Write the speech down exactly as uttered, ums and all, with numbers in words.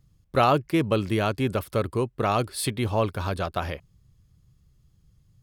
Prague کے بلدیاتی دفتر کو پراگ سٹی ہال کہا جاتا ہے۔